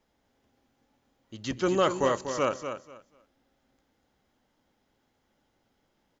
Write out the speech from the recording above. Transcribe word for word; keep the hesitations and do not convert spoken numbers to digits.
Иди ты нахуй, овца!